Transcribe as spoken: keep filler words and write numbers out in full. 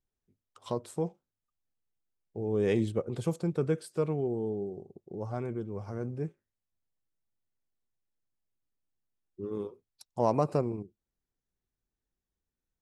خطفه ويعيش بقى. انت شفت انت ديكستر و... وهانيبال والحاجات دي. مم. هو عامة